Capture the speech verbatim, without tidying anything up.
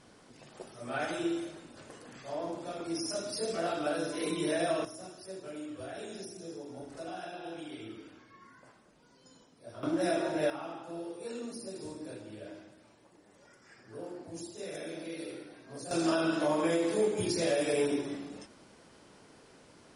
हमारी कौम का भी सबसे बड़ा मर्ज यही है और सबसे बड़ी बुराई जिसमें वो मुब्तला है वो भी यही है कि हमने अपने आप को इल्म से दूर कर दिया है। लोग पूछते हैं कि मुसलमान कौमें क्यों पीछे रह गई,